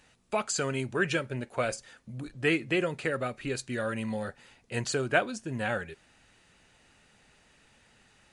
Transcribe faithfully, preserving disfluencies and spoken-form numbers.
fuck Sony, we're jumping the Quest. They they don't care about P S V R anymore. And so that was the narrative.